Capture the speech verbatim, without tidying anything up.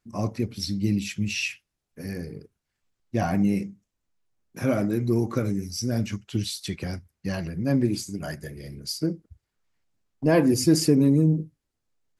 altyapısı gelişmiş. E, yani herhalde Doğu Karadeniz'in en çok turist çeken yerlerinden birisidir Ayder Yaylası. Neredeyse senenin